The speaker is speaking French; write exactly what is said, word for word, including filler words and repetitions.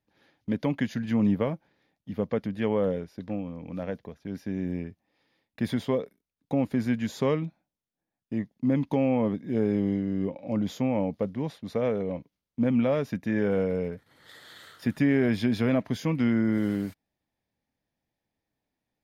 Mais tant que tu le dis, on y va, il ne va pas te dire, ouais, c'est bon, on arrête, quoi. C'est, c'est... Que ce soit quand on faisait du sol, et même quand, euh, en leçon, en pâte d'ours, tout ça, euh, même là, c'était, euh, c'était, j'avais l'impression de,